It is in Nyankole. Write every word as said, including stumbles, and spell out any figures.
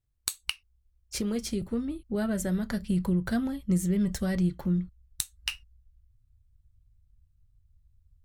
kimwe kikumi wabazamu akakiikuru kamwe niziba emitwaro ikumi.